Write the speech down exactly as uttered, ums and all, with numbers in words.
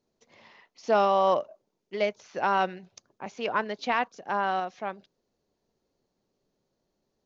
So let's, um, I see on the chat uh, from